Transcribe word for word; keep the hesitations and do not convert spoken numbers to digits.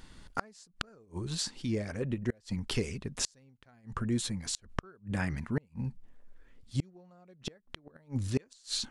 I suppose, he added, addressing Kate, at the same time producing a superb diamond ring, you will not object to wearing this